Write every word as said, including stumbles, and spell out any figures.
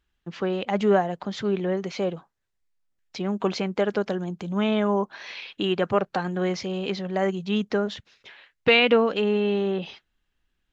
fue ayudar a construirlo desde cero. ¿Sí? Un call center totalmente nuevo, ir aportando ese, esos ladrillitos, pero eh,